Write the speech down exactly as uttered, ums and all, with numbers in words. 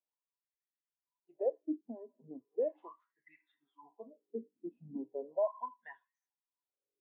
Die beste Zeit, um das Wirtschaftsgebiet zu besuchen, ist zwischen November und März.